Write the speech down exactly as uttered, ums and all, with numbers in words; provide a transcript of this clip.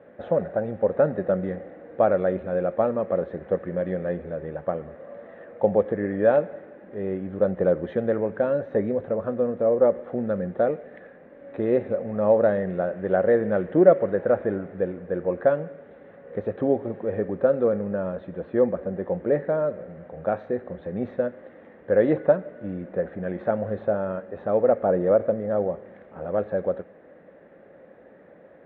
zona tan importante también para la isla de La Palma, para el sector primario en la isla de La Palma. Con posterioridad eh, y durante la erupción del volcán seguimos trabajando en otra obra fundamental, que es una obra en la, de la red en altura por detrás del, del, del volcán, que se estuvo ejecutando en una situación bastante compleja, con gases, con ceniza, pero ahí está, y te, finalizamos esa, esa obra para llevar también agua a la balsa de Cuatro.